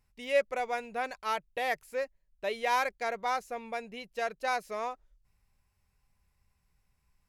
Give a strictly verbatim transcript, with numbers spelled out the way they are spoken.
वित्तीय प्रबंधन आ टैक्स तैयार करबा संबंधी चर्चा सँ